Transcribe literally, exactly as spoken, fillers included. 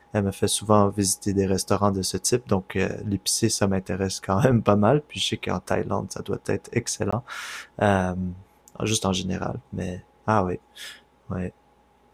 Elle me fait souvent visiter des restaurants de ce type, donc euh, l'épicé, ça m'intéresse quand même pas mal. Puis je sais qu'en Thaïlande, ça doit être excellent, euh, juste en général. Mais ah oui, ouais.